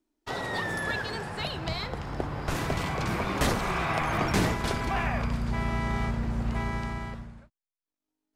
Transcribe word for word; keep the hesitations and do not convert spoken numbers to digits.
That's freaking insane, man!